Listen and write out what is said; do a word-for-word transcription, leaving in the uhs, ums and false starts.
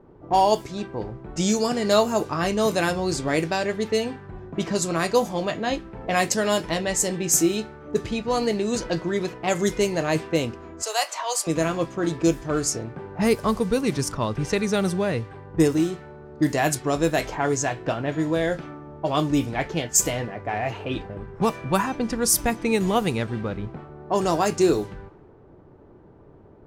all people. Do you want to know how I know that I'm always right about everything? Because when I go home at night and I turn on M S N B C, the people on the news agree with everything that I think. So that tells me that I'm a pretty good person. Hey, Uncle Billy just called. He said he's on his way. Billy? Your dad's brother that carries that gun everywhere? Oh, I'm leaving. I can't stand that guy. I hate him. What, what happened to respecting and loving everybody? Oh no, I do.